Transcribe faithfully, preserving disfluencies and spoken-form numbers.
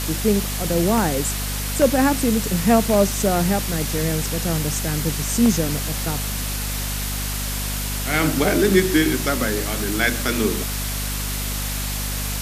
We think otherwise. So perhaps you need to help us, uh, help Nigerians better understand the decision of that. Um, well, let me start by on a lighter note.